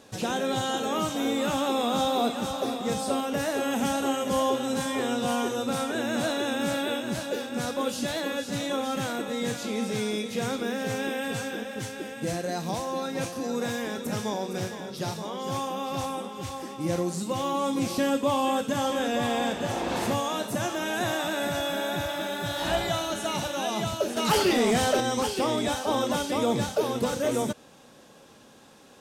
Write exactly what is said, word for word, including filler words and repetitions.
کربلا میاد یه سال هر مغنه قلبمه، نباشه زیارت یه چیزی کمه. گره های کوره تمام جهان یه روز وا میشه با دم فاطمه. یا زهرا علی گره گشای عالمی و